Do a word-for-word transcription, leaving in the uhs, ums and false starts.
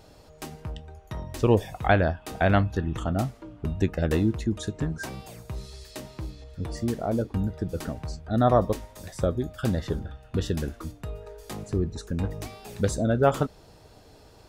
تروح على علامة القناة وتدق على يوتيوب سيتنجز وتصير على كونكتد اكونتس. انا رابط حسابي خلني اشله بشله لكم، اسوي ديسكونكت بس انا داخل